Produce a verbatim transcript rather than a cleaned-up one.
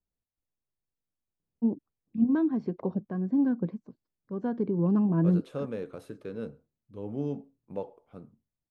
어, 민망하실 것 같다는 생각을 했었어. 여자들이 워낙 맞아. 많으니까. 처음에 갔을 때는 너무 막 한